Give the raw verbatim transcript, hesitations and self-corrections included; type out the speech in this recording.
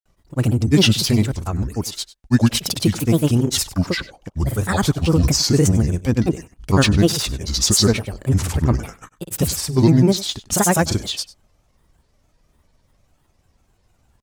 Like an individual change with our voices, which thinking is crucial. With absolute consistently independent determination is essential in phenomena. It's the luminous scientist.